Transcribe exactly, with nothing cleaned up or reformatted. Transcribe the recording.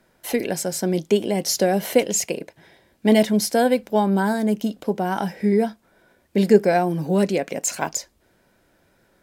føler sig som en del af et større fællesskab, men at hun stadigvæk bruger meget energi på bare at høre, hvilket gør, at hun hurtigere bliver træt.